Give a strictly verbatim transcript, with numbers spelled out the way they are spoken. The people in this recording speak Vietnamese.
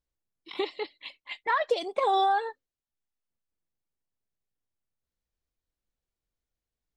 Nói chuyện thừa.